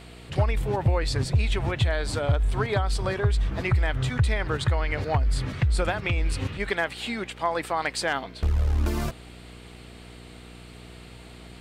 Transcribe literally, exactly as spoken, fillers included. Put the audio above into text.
twenty-four voices, each of which has uh, three oscillators, and you can have two timbres going at once. So that means you can have huge polyphonic sounds.